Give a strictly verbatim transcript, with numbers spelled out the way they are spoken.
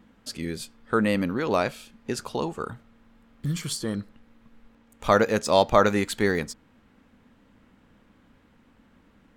Excuse. Her name in real life is Clover. Interesting. Part of, it's all part of the experience.